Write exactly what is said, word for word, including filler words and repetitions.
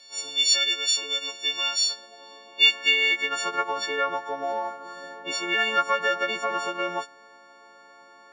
y sale resolver los temas este, que nosotros consideramos como, y si bien hay una falta de tarifa, nosotros hemos